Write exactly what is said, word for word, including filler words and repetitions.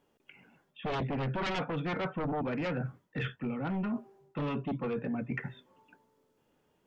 Su literatura en la posguerra fue muy variada, explorando todo tipo de temáticas.